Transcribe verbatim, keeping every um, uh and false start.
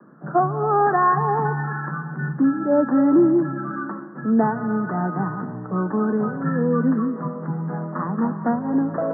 濡れずに涙がこぼれるあなたの